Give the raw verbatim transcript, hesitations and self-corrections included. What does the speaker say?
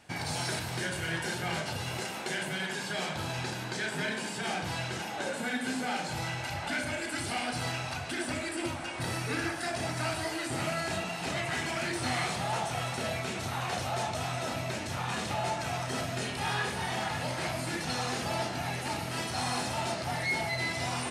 Get ready to charge. Get ready to charge. Get ready to charge. Get ready to charge. Get ready to charge. Get ready to charge. Look at what I'm going to say. Everybody charge.